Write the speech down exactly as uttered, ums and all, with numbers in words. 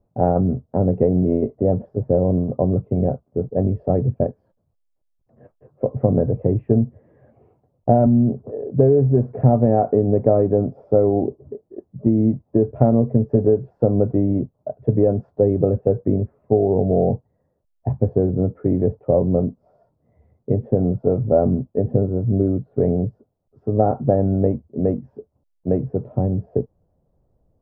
Um, and again, the, the emphasis there on, on looking at the, any side effects from, from medication. Um, there is this caveat in the guidance, so the the panel considered somebody to be unstable if there's been four or more episodes in the previous twelve months in terms of um, in terms of mood swings. So that then make, makes makes the time six